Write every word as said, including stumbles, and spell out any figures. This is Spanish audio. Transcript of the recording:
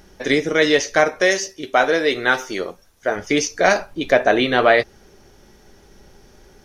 Beatriz Reyes Cartes y padre de Ignacio, Francisca y Catalina Baeza.